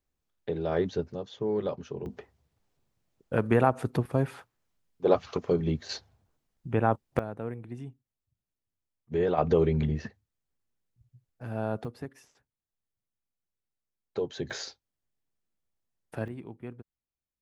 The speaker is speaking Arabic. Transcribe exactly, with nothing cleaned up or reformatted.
اللعيب ذات نفسه لا مش أوروبي. آه، بيلعب في التوب فايف. بيلعب في التوب فايف ليجز. بيلعب دوري انجليزي. بيلعب دوري إنجليزي. آه، توب ستة. توب ستة. فريقه بيلبس